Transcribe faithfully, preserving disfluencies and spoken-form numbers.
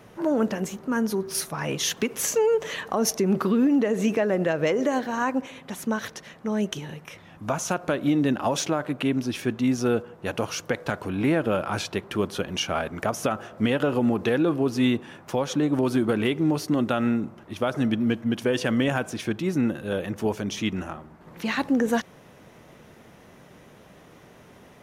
Und dann sieht man so zwei Spitzen aus dem Grün der Siegerländer Wälder ragen. Das macht neugierig. Was hat bei Ihnen den Ausschlag gegeben, sich für diese ja doch spektakuläre Architektur zu entscheiden? Gab es da mehrere Modelle, wo Sie Vorschläge, wo Sie überlegen mussten und dann, ich weiß nicht, mit, mit welcher Mehrheit sich für diesen äh, Entwurf entschieden haben? Wir hatten gesagt,